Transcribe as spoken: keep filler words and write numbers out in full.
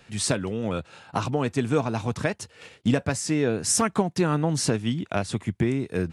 du salon. Armand est éleveur à la retraite. Il a passé cinquante et un ans de sa vie à s'occuper